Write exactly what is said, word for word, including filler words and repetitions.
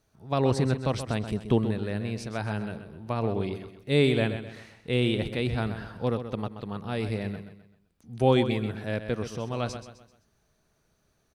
valuu sinne torstainkin tunnille ja niin se vähän valui eilen. Ei ehkä ihan odottamattoman aiheen voimin perussuomalaiset